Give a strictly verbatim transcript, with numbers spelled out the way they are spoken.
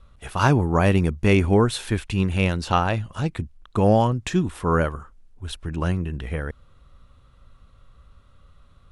If I were riding a bay horse fifteen hands high, I could go on too forever, whispered Langdon to Harry.